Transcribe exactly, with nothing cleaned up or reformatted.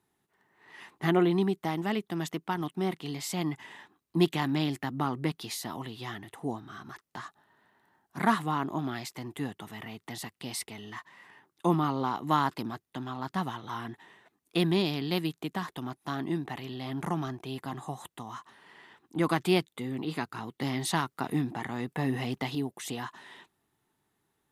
Hän oli nimittäin välittömästi pannut merkille sen, mikä meiltä Baalbekissa oli jäänyt huomaamatta. Rahvaanomaisten työtovereittensa keskellä, omalla vaatimattomalla tavallaan, Emee levitti tahtomattaan ympärilleen romantiikan hohtoa, joka tiettyyn ikäkauteen saakka ympäröi pöyheitä hiuksia,